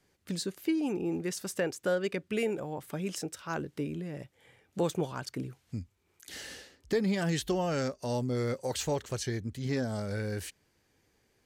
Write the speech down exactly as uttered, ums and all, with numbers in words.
filosofien i en vis forstand stadigvæk er blind over for helt centrale dele af vores moralske liv. Hmm. Den her historie om øh, Oxford-kvartetten, de her øh,